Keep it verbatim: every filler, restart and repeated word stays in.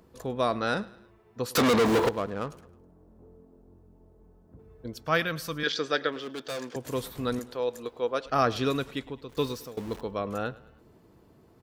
Chowane. Dostępne do blokowania. Więc Pyrem sobie jeszcze zagram, żeby tam po prostu na nim to odblokować. A, zielone piekło to to zostało odblokowane.